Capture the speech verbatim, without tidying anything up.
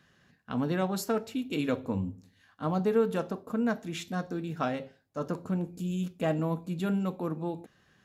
আমাদের অবস্থাও ঠিক এই রকম। আমাদেরও যতক্ষণ না তৃষ্ণা তৈরি হয় ততক্ষণ কি, কেন, কি জন্য করব,